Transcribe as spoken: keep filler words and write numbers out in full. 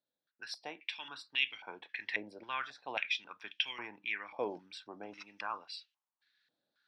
The Saint Thomas neighborhood contains the largest collection of Victorian-era homes remaining in Dallas.